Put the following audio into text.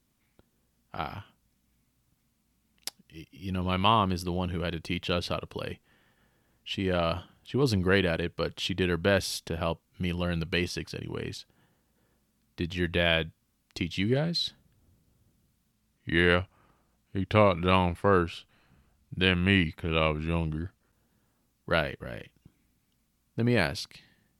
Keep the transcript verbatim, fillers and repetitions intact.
Uh, you know, my mom is the one who had to teach us how to play. She uh she wasn't great at it, but she did her best to help me learn the basics anyways. Did your dad teach you guys? Yeah, he taught John first, then me because I was younger. Right, right. Let me ask,